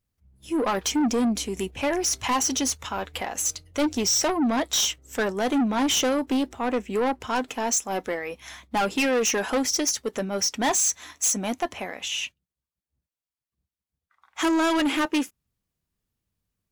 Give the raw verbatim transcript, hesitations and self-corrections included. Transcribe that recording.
You are tuned in to the Paris Passages podcast. Thank you so much for letting my show be a part of your podcast library. Now here is your hostess with the most mess, Samantha Parrish. Hello and happy